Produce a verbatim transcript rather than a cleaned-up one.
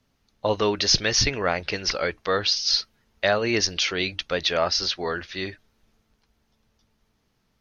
Although dismissing Rankin's outbursts, Ellie is intrigued by Joss's worldview.